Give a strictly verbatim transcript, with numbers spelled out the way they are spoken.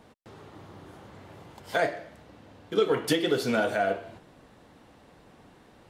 Hey, you look ridiculous in that hat.